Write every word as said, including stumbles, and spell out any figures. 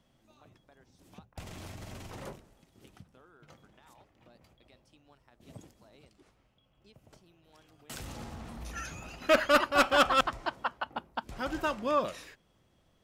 much better spot. Take third for now, but again, Team One have yet to play, and if Team One wins, how did that work?